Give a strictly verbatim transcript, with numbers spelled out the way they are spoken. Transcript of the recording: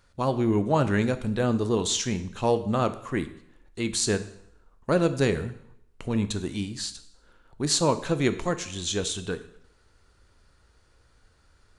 While we were wandering up and down the little stream called Knob Creek, Abe said, "Right up there," pointing to the east, "we saw a covey of partridges yesterday."